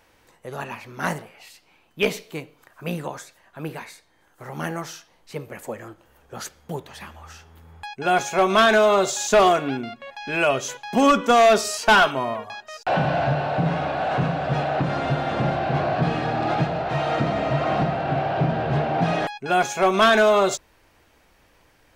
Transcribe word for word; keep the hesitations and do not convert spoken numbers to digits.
de todas las madres. Y es que, amigos, amigas, los romanos siempre fueron los putos amos. Los romanos son los putos amos. Los romanos